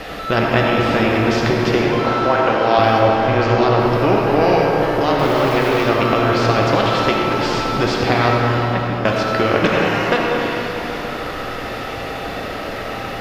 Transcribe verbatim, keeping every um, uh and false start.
that menu thing. This could take quite a while. There's a lot of oh, oh, a lot of annoying enemies on the other side. So I'll just take this this path. I think that's good.